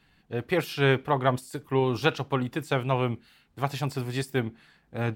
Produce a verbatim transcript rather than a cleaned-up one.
Pierwszy program z cyklu Rzecz o Polityce w nowym dwa tysiące dwudziestym